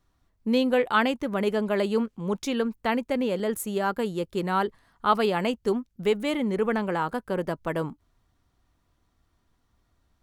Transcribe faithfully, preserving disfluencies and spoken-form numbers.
நீங்கள் அனைத்து வணிகங்களையும் முற்றிலும் தனித்தனி எல்எல்சியாக இயக்கினால், அவை அனைத்தும் வெவ்வேறு நிறுவனங்களாகக் கருதப்படும்.